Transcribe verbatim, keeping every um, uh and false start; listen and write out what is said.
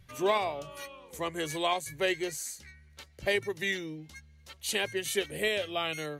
draw from his Las Vegas pay-per-view championship headliner